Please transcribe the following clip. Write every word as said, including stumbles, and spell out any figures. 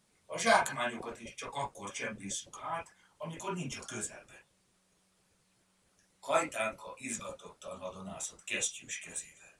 A zsákmányokat is csak akkor csempészük át, amikor nincs a közelben. Kajtánka izgatottan hadonászott kesztyűs kezével.